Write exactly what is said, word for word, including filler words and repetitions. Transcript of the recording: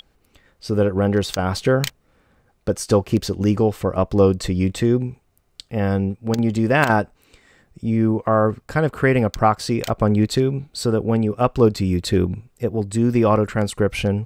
so that it renders faster, but still keeps it legal for upload to YouTube. And when you do that, you are kind of creating a proxy up on YouTube so that when you upload to YouTube, it will do the auto transcription